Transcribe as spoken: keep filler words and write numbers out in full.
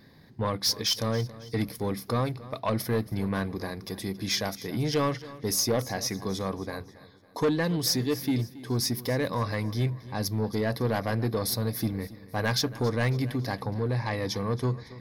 مارکس اشتاین، اریک ولفگانگ و آلفرد نیومن بودند که توی پیشرفت این ژانر بسیار تاثیرگذار بودند. کلاً موسیقی فیلم توصیفگر آهنگین از موقعیت و روند داستان فیلمه و نقش پررنگی تو تکامل هیجانات و